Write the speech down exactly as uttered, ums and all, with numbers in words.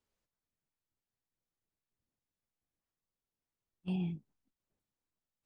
À.